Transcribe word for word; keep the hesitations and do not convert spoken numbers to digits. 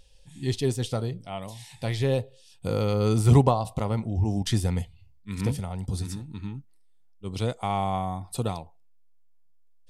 Ještě jsi tady? Ano. Takže uh, zhruba v pravém úhlu vůči zemi mm-hmm. v té finální pozici. Mm-hmm. Dobře, a co dál?